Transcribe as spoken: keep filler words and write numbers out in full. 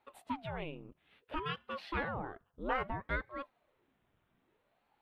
It's the dream. Connect the shower. Lather up with